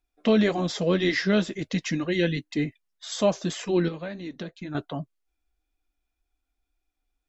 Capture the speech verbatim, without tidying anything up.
La tolérance religieuse était une réalité, sauf sous le règne d'Akhénaton.